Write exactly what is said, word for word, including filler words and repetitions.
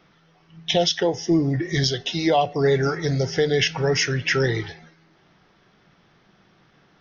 Kesko Food is a key operator in the Finnish grocery trade.